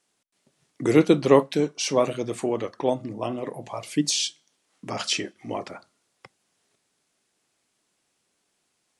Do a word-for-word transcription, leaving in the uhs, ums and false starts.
Grutte drokte soarge derfoar dat klanten langer op har fyts wachtsje moatte.